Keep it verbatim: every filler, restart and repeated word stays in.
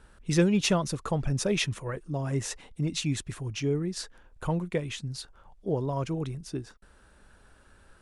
His only chance of compensation for it lies in its use before juries, congregations, or large audiences.